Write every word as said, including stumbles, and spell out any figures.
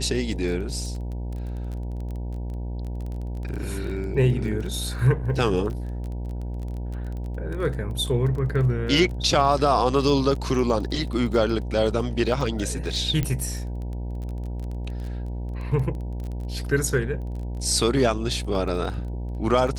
şey gidiyoruz. Ee, ne gidiyoruz? Tamam. Hadi bakalım, sor bakalım. İlk çağda Anadolu'da kurulan ilk uygarlıklardan biri hangisidir? Hitit. Şıkları söyle. Soru yanlış bu arada. Urartu